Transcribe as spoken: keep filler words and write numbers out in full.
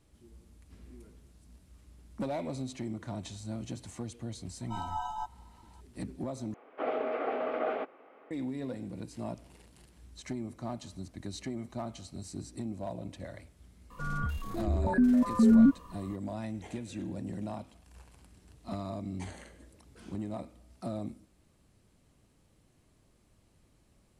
Well, that wasn't stream of consciousness. That was just a first-person singular. It wasn't freewheeling, but it's not stream of consciousness, because stream of consciousness is involuntary. Uh, it's what uh, your mind gives you when you're not, um, when you're not. Um,